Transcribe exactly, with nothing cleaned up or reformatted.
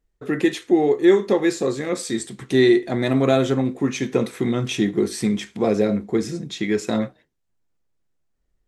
Porque, tipo, eu talvez sozinho eu assisto, porque a minha namorada já não curte tanto filme antigo, assim, tipo, baseado em coisas antigas, sabe?